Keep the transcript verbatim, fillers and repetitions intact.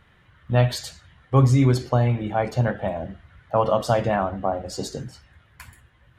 Next, Bugsy was playing the high tenor pan, held upside down by an assistant.